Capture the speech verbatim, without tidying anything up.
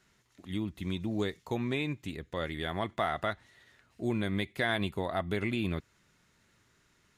gli ultimi due commenti e poi arriviamo al Papa. Un meccanico a Berlino